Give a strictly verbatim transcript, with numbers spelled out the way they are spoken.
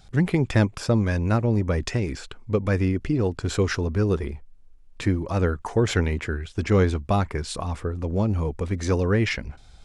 Drinking tempts some men not only by taste, but by the appeal to social ability. To other, coarser natures, the joys of Bacchus offer the one hope of exhilaration.